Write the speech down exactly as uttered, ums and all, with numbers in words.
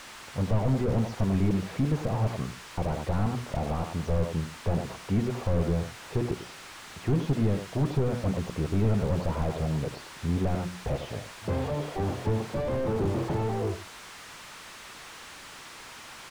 Und warum wir uns vom Leben vieles erhoffen, aber gar nichts erwarten sollten, dann ist diese Folge für dich. Ich wünsche dir gute und inspirierende Unterhaltung mit Milan Peschel.